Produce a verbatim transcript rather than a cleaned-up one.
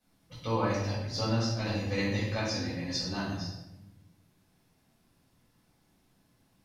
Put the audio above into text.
Portó a estas personas a las diferentes cárceles venezolanas.